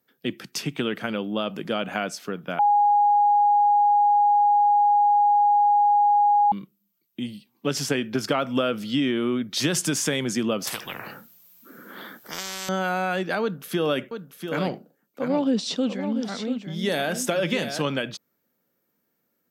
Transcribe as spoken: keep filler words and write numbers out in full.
a particular kind of love that God has for that. Let's just say, does God love you just the same as he loves Hitler? Uh, I, I would feel like, would feel I like, but we're all his children, aren't we? Yes, that, again, yeah. So in that